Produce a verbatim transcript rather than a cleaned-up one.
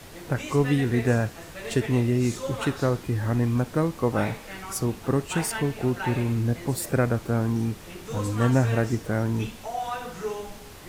Takoví lidé, včetně jejich učitelky Hany Metelkové, jsou pro českou kulturu nepostradatelní a nenahraditelní.